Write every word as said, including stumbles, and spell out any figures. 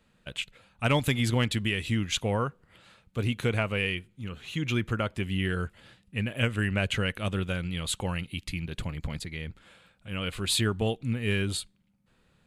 I don't think he's going to be a huge scorer, but he could have a you know hugely productive year in every metric other than you know scoring eighteen to twenty points a game. You know, if Rasir Bolton is